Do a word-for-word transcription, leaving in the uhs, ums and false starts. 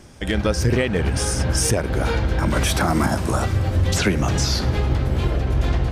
Legendas treneris serga. How much time I have left? Three months.